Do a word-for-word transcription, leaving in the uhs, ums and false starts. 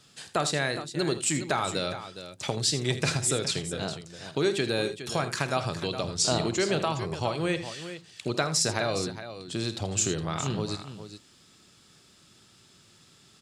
到现在那么巨大的同性恋大社群的，我就觉得突然看到很多东西，我觉得没有到很厚，因为我当时还有就是同学嘛，或者